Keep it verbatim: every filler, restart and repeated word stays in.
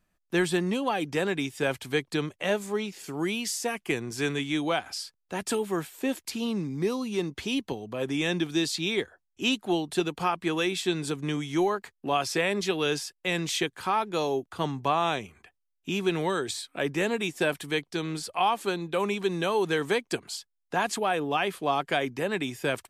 There's a new identity theft victim every three seconds in the U S That's over fifteen million people by the end of this year, equal to the populations of New York, Los Angeles, and Chicago combined. Even worse, identity theft victims often don't even know they're victims. That's why LifeLock Identity Theft